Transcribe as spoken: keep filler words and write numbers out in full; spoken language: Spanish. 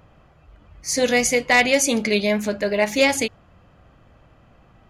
Sus recetarios incluyen fotografías e